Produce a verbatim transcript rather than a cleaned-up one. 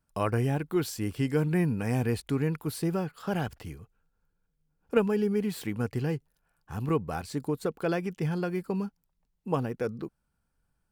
अडयारको सेखी गर्ने नयाँ रेस्टुरेन्टको सेवा खराब थियो र मैले मेरी श्रीमतीलाई हाम्रो वार्षिकोत्सवका लागि त्यहाँ लगेकोमा मलाई त दुःख